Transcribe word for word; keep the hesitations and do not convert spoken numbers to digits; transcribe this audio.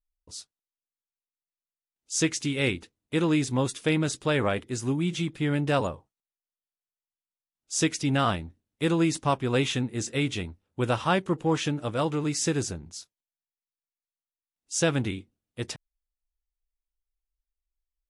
sixty-eight. Italy's most famous playwright is Luigi Pirandello. sixty-nine. Italy's population is aging, with a high proportion of elderly citizens. seventy.